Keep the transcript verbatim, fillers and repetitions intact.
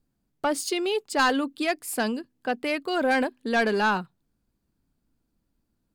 पश्चिमी चालुक्यक सङ्ग कतेको रण लड़लाह।